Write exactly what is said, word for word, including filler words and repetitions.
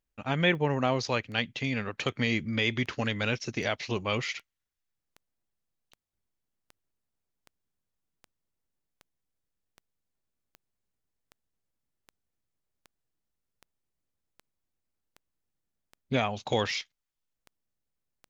I made one when I was like nineteen, and it took me maybe twenty minutes at the absolute most. Yeah, of course.